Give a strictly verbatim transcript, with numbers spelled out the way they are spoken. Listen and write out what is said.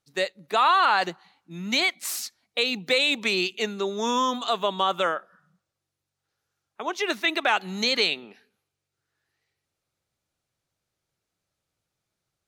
that God knits a baby in the womb of a mother. I want you to think about knitting.